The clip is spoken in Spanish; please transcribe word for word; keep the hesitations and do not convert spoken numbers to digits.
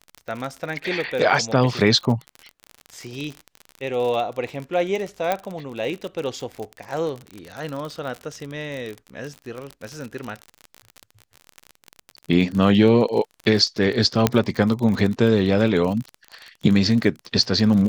Está más tranquilo, pero ha estado que... fresco. Sí, pero por ejemplo ayer estaba como nubladito, pero sofocado. Y ay no, Sonata sí me, me, hace sentir, me hace sentir mal. Y no, yo este, he estado platicando con gente de allá de León y me dicen que está haciendo